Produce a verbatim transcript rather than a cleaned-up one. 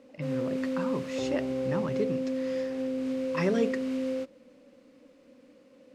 And you're like, oh shit, no, I didn't. I like